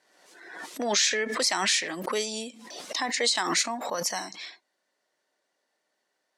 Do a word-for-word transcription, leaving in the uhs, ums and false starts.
牧师不想使人皈依，他只想生活在